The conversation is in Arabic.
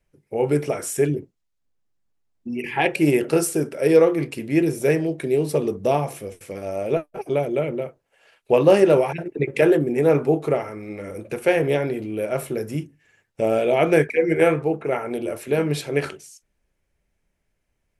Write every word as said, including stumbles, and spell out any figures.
وهو بيطلع السلم. يحكي قصة أي راجل كبير إزاي ممكن يوصل للضعف. فلا لا لا لا. والله لو قعدنا نتكلم من هنا لبكرة عن، أنت فاهم يعني القفلة دي. آه، لو قعدنا نتكلم من هنا لبكرة عن الأفلام مش هنخلص.